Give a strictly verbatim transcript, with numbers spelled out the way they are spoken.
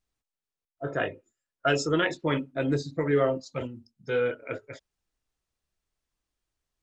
Okay, uh, so the next point, and this is probably where I'll spend the uh,